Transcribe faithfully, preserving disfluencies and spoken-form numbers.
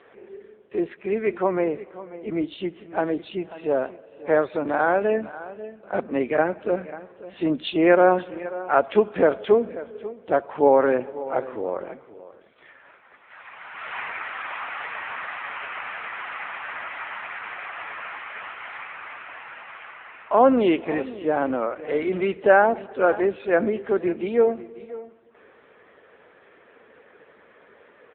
e scrive come amicizia personale, abnegata, sincera, a tu per tu, da cuore a cuore. Ogni cristiano è invitato ad essere amico di Dio